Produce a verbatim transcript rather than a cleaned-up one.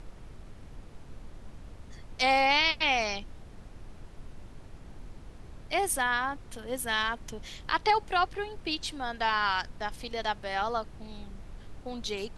É, exato, exato. Até o próprio impeachment da, da filha da Bella com, com o Jacob